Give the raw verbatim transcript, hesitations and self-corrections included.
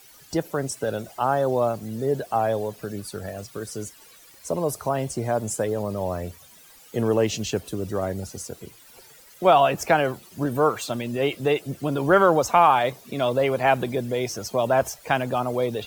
difference that an Iowa, mid-Iowa producer has versus some of those clients you had in, say, Illinois in relationship to a dry Mississippi? Well, it's kind of reversed. I mean, they, they when the river was high, you know, they would have the good basis. Well, that's kind of gone away this